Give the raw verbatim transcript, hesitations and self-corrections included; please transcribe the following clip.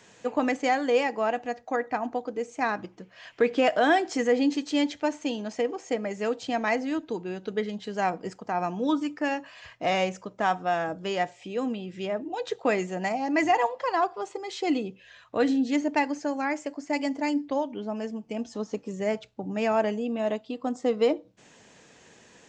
Eu comecei a ler agora para cortar um pouco desse hábito. Porque antes a gente tinha, tipo assim, não sei você, mas eu tinha mais o YouTube. O YouTube a gente usava, escutava música, é, escutava, via filme, via um monte de coisa, né? Mas era um canal que você mexia ali. Hoje em dia você pega o celular, você consegue entrar em todos ao mesmo tempo, se você quiser, tipo, meia hora ali, meia hora aqui, quando você vê.